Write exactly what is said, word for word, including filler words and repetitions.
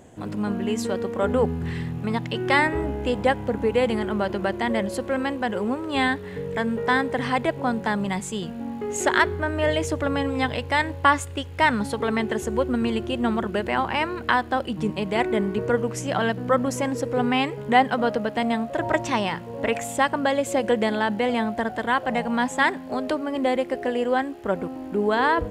untuk membeli suatu produk. Minyak ikan tidak berbeda dengan obat-obatan dan suplemen pada umumnya, rentan terhadap kontaminasi. Saat memilih suplemen minyak ikan, pastikan suplemen tersebut memiliki nomor B P O M atau izin edar dan diproduksi oleh produsen suplemen dan obat-obatan yang terpercaya. Periksa kembali segel dan label yang tertera pada kemasan untuk menghindari kekeliruan produk. dua